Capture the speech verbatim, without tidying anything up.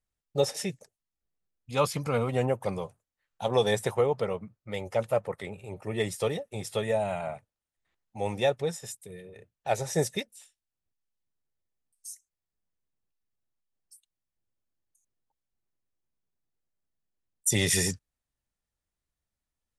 No sé si yo siempre me veo ñoño cuando hablo de este juego, pero me encanta porque in- incluye historia, historia mundial, pues, este, Assassin's Creed. Sí, sí, sí.